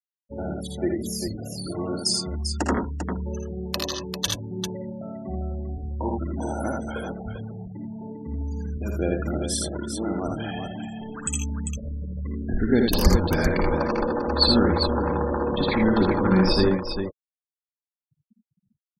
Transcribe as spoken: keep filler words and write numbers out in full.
Open up. The bed is I forgot to step back. Sorry. Just remember the way I say it.